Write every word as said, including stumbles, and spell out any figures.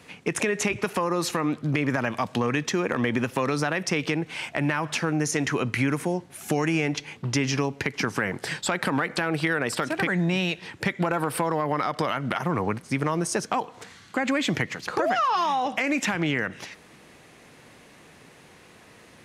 It's gonna take the photos from maybe that I've uploaded to it, or maybe the photos that I've taken, and now turn this into a beautiful forty inch digital picture frame. So I come right down here and I start to pick, neat. pick whatever photo I wanna upload. I, I don't know what's even on this disc. Oh, graduation pictures, cool. Perfect. Any time of year.